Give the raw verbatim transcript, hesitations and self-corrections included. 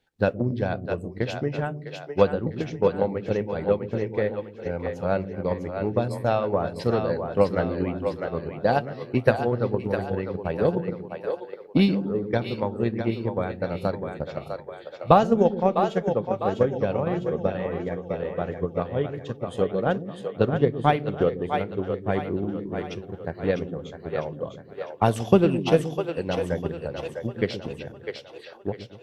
در اونجا بازوکش میشه و در روکش باز ما میتونیم پیدا بکنیم که مثلا کدام میکروب است و چرا در ادرار نمیروید رویده. این تفاوت باز ما میتونیم پیدا بکنیم. این گفت موضوع دیگه که باید در نظر گرفته شود. بعض موقعات میشه که دکتر طبیبای جراح برای یک برای گرده هایی که چه بسیار دارن در اونجا یک پایپ ایجاد میکنن که اون پایپ رو پایپ تخلیه میکنه شکل دوام دار. از خود رو چه نمونه گرفتن خوب کشت میشه